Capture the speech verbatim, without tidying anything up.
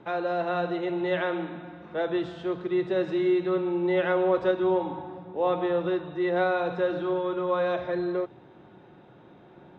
على هذه النعم فبالشكر تزيد النعم وتدوم، وبضدها تزول ويحل